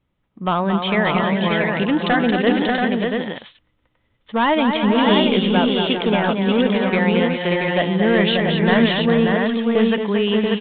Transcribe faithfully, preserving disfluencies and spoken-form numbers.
volunteering, volunteering, even starting a business. Starting a business. Thriving to me is about seeking out new experiences that nourish us mentally, physically,